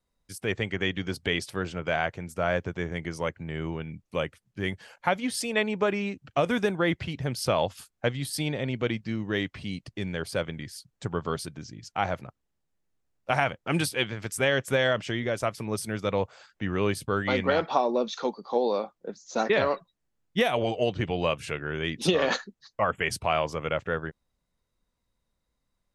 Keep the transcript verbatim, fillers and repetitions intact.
just they think they do this based version of the Atkins diet that they think is like new and like thing. Have you seen anybody other than Ray Peat himself? Have you seen anybody do Ray Peat in their seventies to reverse a disease? I have not. I haven't. I'm just, if, if it's there, it's there. I'm sure you guys have some listeners that'll be really spurgy. My and grandpa not... loves Coca-Cola. If does that yeah. count? Yeah, well, old people love sugar. They eat yeah. star face piles of it after every.